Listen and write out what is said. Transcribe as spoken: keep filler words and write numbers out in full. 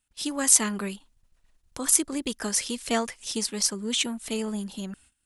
He was angry, possibly because he felt his resolution failing him.